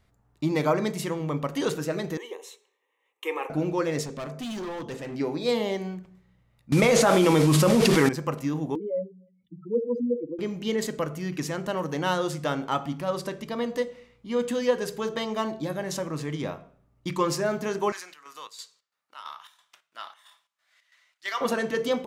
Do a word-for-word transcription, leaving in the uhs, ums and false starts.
Innegablemente hicieron un buen partido, especialmente Díaz, que marcó un gol en ese partido, defendió bien. Mesa a mí no me gusta mucho, pero en ese partido jugó bien. ¿Y cómo es posible que jueguen bien ese partido y que sean tan ordenados y tan aplicados tácticamente y ocho días después vengan y hagan esa grosería y concedan tres goles entre los dos? No, no. Llegamos al entretiempo.